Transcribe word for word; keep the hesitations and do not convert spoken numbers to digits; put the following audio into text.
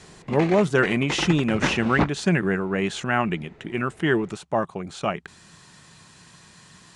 Nor was there any sheen of shimmering disintegrator rays surrounding it to interfere with the sparkling sight.